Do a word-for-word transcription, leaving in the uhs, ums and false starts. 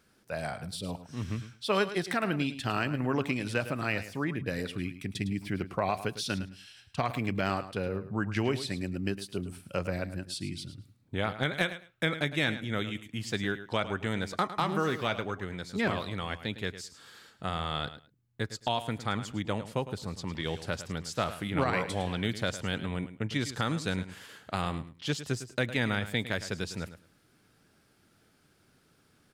that. And so, mm-hmm. so it, it's kind of a neat time. And we're looking at Zephaniah three today as we continue through the prophets and talking about uh, rejoicing in the midst of, of Advent season. Yeah, and, and and again, you know, you, you said you're glad we're doing this. I'm I'm really glad that we're doing this as yeah. well. You know, I think it's uh, it's oftentimes we don't focus on some of the Old Testament stuff. You know, right. we're well in the New Testament, and when, when Jesus comes, and um, just to, again, I think I said this in the